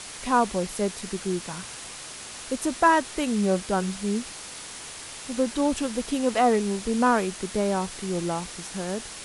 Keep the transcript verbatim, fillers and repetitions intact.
Cowboy said to the Gruagach, "It's a bad thing you have done to me, for the daughter of the King of Erin will be married the day after your laugh is heard."